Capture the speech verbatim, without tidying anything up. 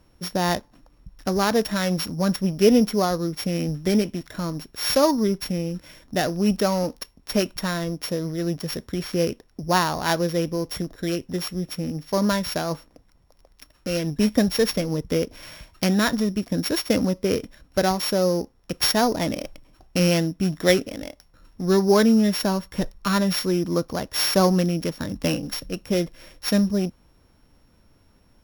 is that a lot of times once we get into our routine, then it becomes so routine that we don't take time to really just appreciate, wow, I was able to create this routine for myself and be consistent with it, and not just be consistent with it, but also excel in it and be great in it. Rewarding yourself could honestly look like so many different things. It could simply